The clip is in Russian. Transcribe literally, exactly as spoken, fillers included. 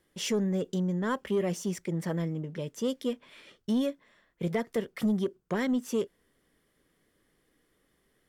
Защищенные имена при Российской национальной библиотеке и редактор книги памяти